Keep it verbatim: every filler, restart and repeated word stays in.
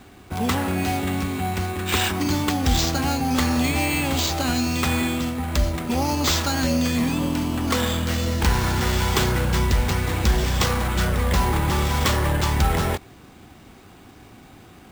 Ну, стань мені останньою, останньою.